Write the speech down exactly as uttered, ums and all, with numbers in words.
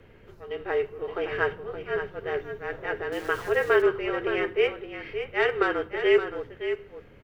برای گروه‌های حساس هست و در صورت عدم مهار منابع آینده در مناطق